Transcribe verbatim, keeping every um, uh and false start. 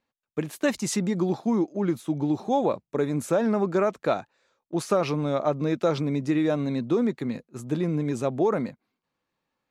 Представьте себе глухую улицу глухого провинциального городка, усаженную одноэтажными деревянными домиками с длинными заборами,